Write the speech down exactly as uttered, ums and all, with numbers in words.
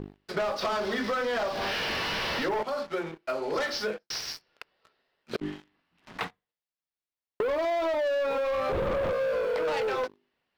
It's about time we bring out your husband, Alexis.